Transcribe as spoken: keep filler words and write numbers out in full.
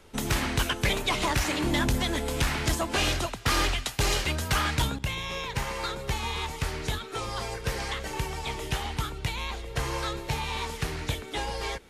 I'm afraid you have seen nothing. Just a way to argue because I'm bad. I'm bad. You know, you know I'm bad. I'm bad. You know it.